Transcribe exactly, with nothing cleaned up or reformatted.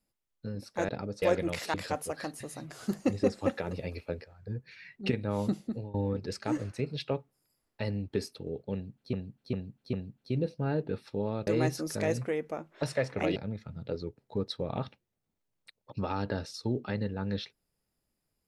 'N Wol Spider, aber ja genau, Wolkenkratzer kannst du sagen. Mir ist das Wort gar nicht eingefallen grade. Hm. Genau. Und es gab im zehnten Stock ein Bistro und jen jen jen jedes Mal, bevor Du meinst so 'n Sky Skyscraper. ah, Skyscraper Ein ja angefangen hat, also kurz vor acht, war das so eine lange Sch